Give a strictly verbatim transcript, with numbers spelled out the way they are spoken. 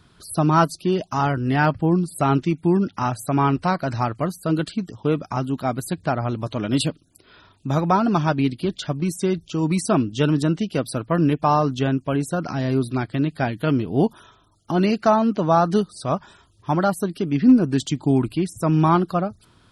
समाज के आर न्यायपूर्ण, शांतिपूर्ण आ समानता के आधार पर संगठित होय आजुक आवश्यकता रहल बतौलनि छ। भगवान महावीर के छब्बीस से चौबीसम जन्म जयंती के अवसर पर नेपाल जैन परिषद आयोजना केने कार्यक्रम में ओ अनेकांतवाद स हमरा सबके विभिन्न दृष्टिकोण के सम्मान कर